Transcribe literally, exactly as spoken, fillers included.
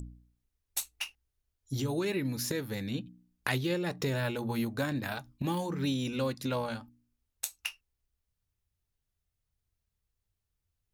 Yoweri Museveni aye latelo lobo Uganda ma ori loch loyo.